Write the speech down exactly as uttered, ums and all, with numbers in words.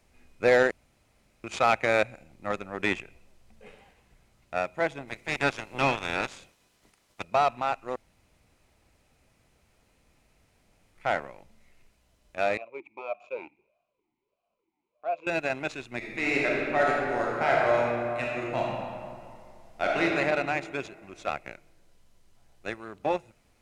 there in Lusaka, Northern Rhodesia. Uh, President McPhee doesn't know this, but Bob Mott wrote Cairo, uh, in which Bob said, President and Missus McPhee have departed for Cairo en route home. I believe they had a nice visit in Lusaka. They were both